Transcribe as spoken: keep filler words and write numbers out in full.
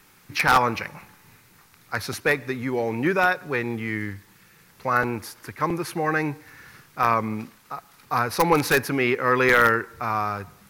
challenging. I suspect that you all knew that when you planned to come this morning. Um, uh, someone said to me earlier, uh,